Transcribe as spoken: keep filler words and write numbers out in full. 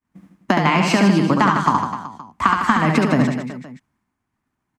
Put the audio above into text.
本来生意不大好，他看了这本